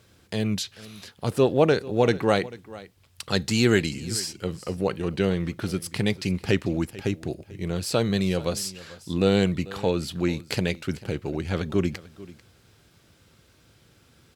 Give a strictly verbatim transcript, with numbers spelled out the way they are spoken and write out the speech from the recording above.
And I thought, what a what a great idea it is of, of what you're doing, because it's connecting people with people. You know, so many of us learn because we connect with people. We have a good